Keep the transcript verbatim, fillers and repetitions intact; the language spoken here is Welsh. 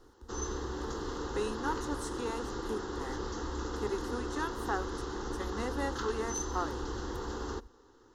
Beino trotsgiaeth peipen, cerrig llwydion ffawt, tegnefedd fwyell hoi.